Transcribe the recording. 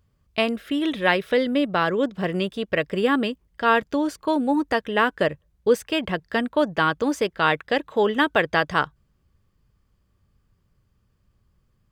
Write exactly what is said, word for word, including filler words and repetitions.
Enfield rifle में बारूद भरने की प्रक्रिया में कारतूस को मुँह तक लाकर उसके ढक्कन को दाँतों से काट कर खोलना पड़ता था।